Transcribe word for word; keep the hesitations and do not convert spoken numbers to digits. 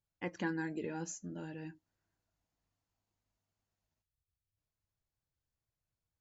etkenler giriyor aslında araya.